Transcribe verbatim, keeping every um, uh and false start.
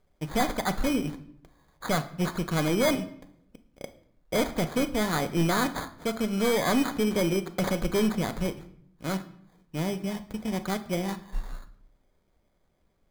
første april, så hvis du kommer hjem efter februar i marts, så kan du nå at omstille dig lidt, altså begynde til april. Ja, ja, ja, det kan da godt være.